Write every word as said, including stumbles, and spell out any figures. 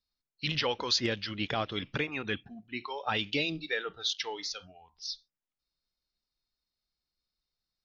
Il gioco si è aggiudicato il premio del pubblico ai Game Developers Choice Awards.